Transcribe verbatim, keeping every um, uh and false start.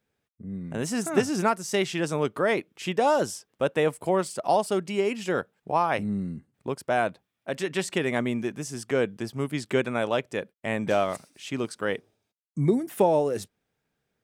Mm. And this is huh. this is not to say she doesn't look great. She does. But they, of course, also de-aged her. Why? Mm. Looks bad. Uh, j- just kidding. I mean, th- this is good. This movie's good, and I liked it. And uh, she looks great. Moonfall is